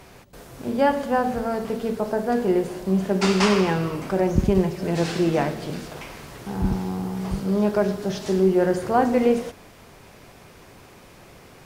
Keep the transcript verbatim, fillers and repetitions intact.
Я связываю такие показатели с несоблюдением карантинных мероприятий. Мне кажется, что люди расслабились.